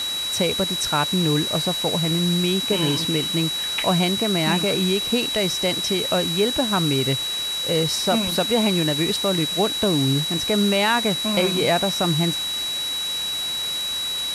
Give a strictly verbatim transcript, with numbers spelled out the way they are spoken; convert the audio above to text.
taber de tretten nul, og så får han en mega nedsmeltning, og han kan mærke, at I ikke helt er i stand til at hjælpe ham med det. Øh, så, mm. så bliver han jo nervøs for at løbe rundt derude. Han skal mærke, mm. at I er der som hans